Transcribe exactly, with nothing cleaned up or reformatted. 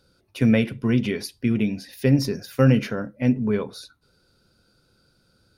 to make bridges, buildings, fences, furniture, and wheels.